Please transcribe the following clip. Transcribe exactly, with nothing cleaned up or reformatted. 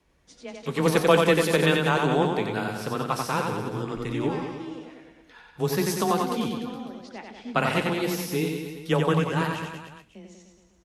Porque você pode ter experimentado ontem, na semana passada, ou no ano anterior. Vocês estão aqui para reconhecer que a humanidade